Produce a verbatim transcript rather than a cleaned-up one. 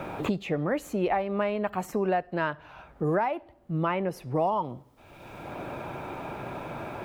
Teacher Mercy ay may nakasulat na right minus wrong.